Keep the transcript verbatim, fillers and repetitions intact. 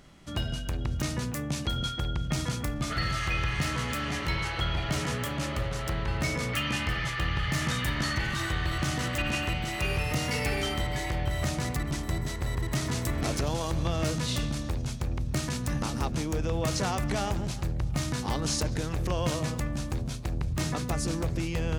With what I've got on the second floor, I'm past the ruffian